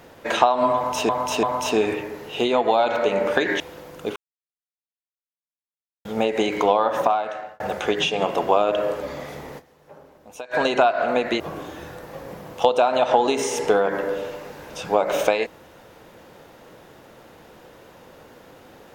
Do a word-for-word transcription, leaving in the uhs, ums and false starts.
come to, to, to hear your word being preached. We pray you may be glorified in the preaching of the word. And secondly, that you may be pour down your Holy Spirit to work faith